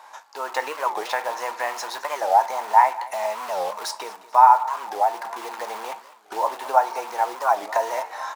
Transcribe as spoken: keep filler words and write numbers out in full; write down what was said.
तो चलिए ब्लॉग को स्टार्ट करते हैं फ्रेंड्स। सबसे पहले लगाते हैं लाइट एंड उसके बाद हम दिवाली का पूजन करेंगे। तो अभी तो दिवाली का एक दिन, अभी दिवाली कल है।